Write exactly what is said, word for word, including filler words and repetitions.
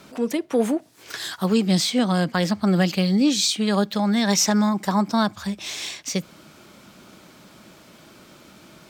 compter pour vous ? Ah oui, bien sûr. Euh, par exemple, en Nouvelle-Calédonie, j'y suis retournée récemment, quarante ans après. C'est